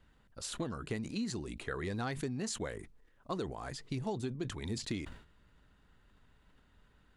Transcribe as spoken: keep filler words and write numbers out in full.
A swimmer can easily carry a knife in this way. Otherwise, he holds it between his teeth.